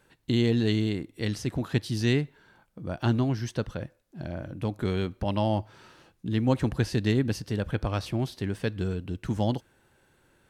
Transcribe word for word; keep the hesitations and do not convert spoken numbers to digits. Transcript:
et elle, est, elle s'est concrétisée bah, un an juste après. Euh, donc euh, pendant les mois qui ont précédé, bah, c'était la préparation, c'était le fait de, de tout vendre.